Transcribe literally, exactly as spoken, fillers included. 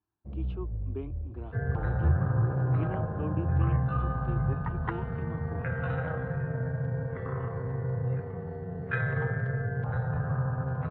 ᱠᱤᱪᱷᱩ ᱵᱮᱝᱠ ᱜᱨᱟᱦᱚᱠ ᱠᱚ ᱞᱟᱹᱜᱤᱫ ᱵᱤᱱᱟᱹ ᱠᱟᱹᱣᱰᱤ ᱛᱮ ᱪᱩᱠᱛᱤ ᱵᱩᱠᱷᱤ ᱠᱚ ᱮᱢᱟ ᱠᱚᱣᱟ।